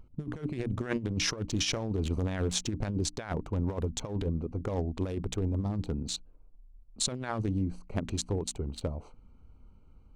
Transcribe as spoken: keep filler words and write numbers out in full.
Mukoki had grinned and shrugged his shoulders with an air of stupendous doubt when Rod had told him that the gold lay between the mountains, so now the youth kept his thoughts to himself.